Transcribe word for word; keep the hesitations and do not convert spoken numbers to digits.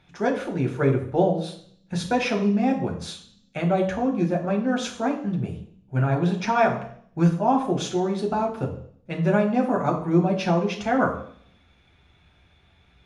dreadfully afraid of bulls, especially mad ones. And I told you that my nurse frightened me when I was a child, with awful stories about them, and that I never outgrew my childish terror."